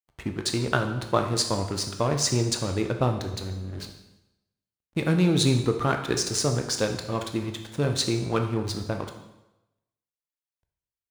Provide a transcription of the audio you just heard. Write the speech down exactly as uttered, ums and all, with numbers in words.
puberty, and, by his father's advice, he entirely abandoned doing this. He only resumed the practice to some extent after the age of thirty, when he was without.